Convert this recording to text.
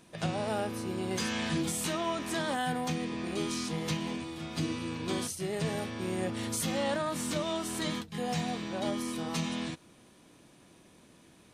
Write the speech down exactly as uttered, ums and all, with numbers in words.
of tears. So done with wishing you were still here. Said I'm so sick of love songs.